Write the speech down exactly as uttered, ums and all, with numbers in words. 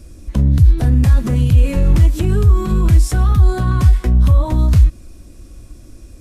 Another year with you is all I hold.